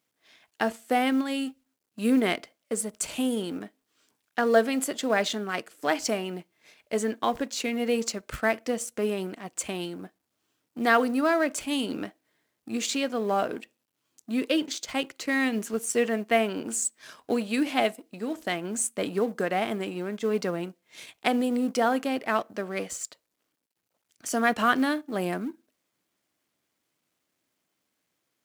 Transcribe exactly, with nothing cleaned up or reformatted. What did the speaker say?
A family unit is a team. A living situation like flatting is an opportunity to practice being a team. Now, when you are a team, you share the load. You each take turns with certain things, or you have your things that you're good at and that you enjoy doing, and then you delegate out the rest. So my partner, Liam,